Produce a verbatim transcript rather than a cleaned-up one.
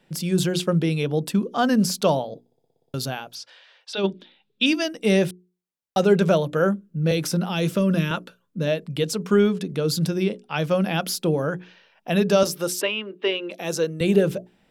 users from being able to uninstall those apps. So even if other developer makes an iPhone app that gets approved, it goes into the iPhone App Store, and it does the same thing as a native